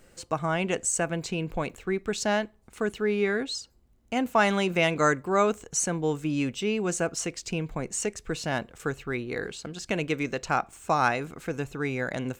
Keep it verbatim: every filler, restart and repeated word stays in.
behind at seventeen point three percent for three years. And finally, Vanguard Growth, symbol V U G, was up sixteen point six percent for three years. I'm just going to give you the top five for the three-year and the